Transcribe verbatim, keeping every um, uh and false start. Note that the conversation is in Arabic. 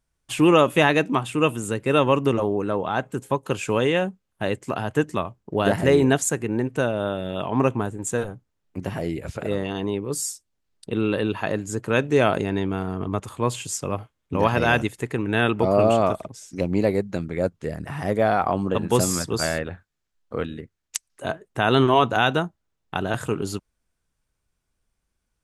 محشورة في حاجات محشورة في الذاكرة برضو، لو لو قعدت تفكر شوية هيطلع هتطلع ده وهتلاقي حقيقة. نفسك ان انت عمرك ما هتنساها. ده حقيقة فعلا. يعني بص، ال الح... الذكريات دي يعني ما ما تخلصش الصراحة، لو ده واحد قاعد حقيقة. يفتكر من هنا لبكرة مش اه هتخلص. جميلة جدا بجد، يعني حاجة عمر طب الإنسان ما بص بص، يتخيلها. قول لي. تع- تعالى نقعد قعدة على آخر الأسبوع